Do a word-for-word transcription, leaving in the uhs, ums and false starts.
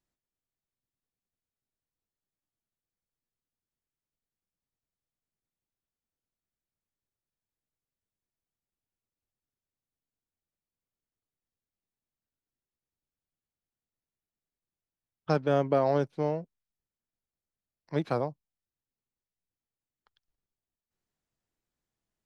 Très bien, bah honnêtement, oui, pardon.